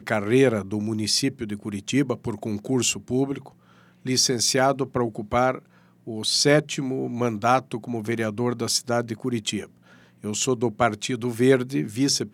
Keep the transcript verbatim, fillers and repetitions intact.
carreira do município de Curitiba por concurso público, licenciado para ocupar o sétimo mandato como vereador da cidade de Curitiba. Eu sou do Partido Verde, vice